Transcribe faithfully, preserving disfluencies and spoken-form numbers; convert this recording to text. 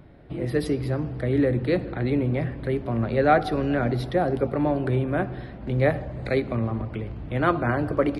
SSC exam கையில் இருக்குது, அதையும் நீங்கள் ட்ரை பண்ணலாம். ஏதாச்சும் ஒன்று அடிச்சுட்டு அதுக்கப்புறமா உங்கள் எய்மை நீங்கள் ட்ரை பண்ணலாம் மக்களே. ஏன்னா பேங்க் படிக்க